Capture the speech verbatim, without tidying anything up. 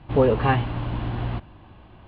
phôi ở khai